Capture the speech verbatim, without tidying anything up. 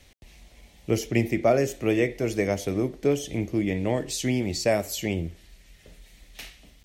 Los principales proyectos de gasoductos incluyen Nord Stream y South Stream.